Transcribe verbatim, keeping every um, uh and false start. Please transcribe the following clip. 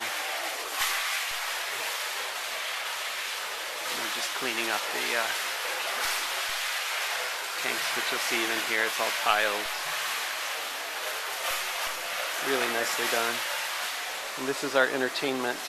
I'm just cleaning up the uh, tanks, which you'll see even here, it's all tiled. Really nicely done. And this is our entertainment